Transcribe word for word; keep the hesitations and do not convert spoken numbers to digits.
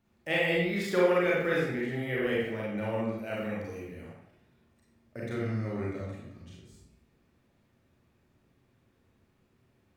And you still want to go to prison because you're going to get raped and like no one's ever going to believe you. I don't even know what a donkey punch is.